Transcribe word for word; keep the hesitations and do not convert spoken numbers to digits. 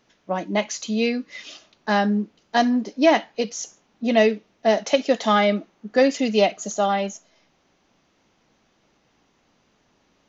right next to you. Um, and yeah, it's, you know, uh, take your time, go through the exercise.